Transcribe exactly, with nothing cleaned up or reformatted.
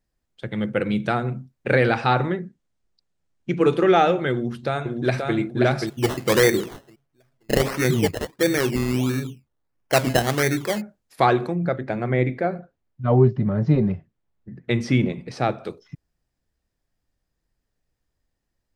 o sea, que me permitan relajarme. Y por otro lado, me gustan las películas de superhéroes. Recientemente me vi Capitán América, Falcon, Capitán América, La última en cine. en cine, exacto.